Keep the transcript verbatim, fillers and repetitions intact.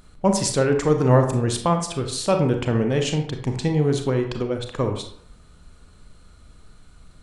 Once he started toward the north in response to a sudden determination to continue his way to the west coast.